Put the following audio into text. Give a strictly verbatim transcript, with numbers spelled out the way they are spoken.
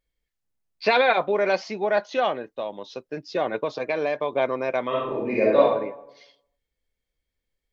C'aveva pure l'assicurazione il Tomos, attenzione, cosa che all'epoca non era manco obbligatoria.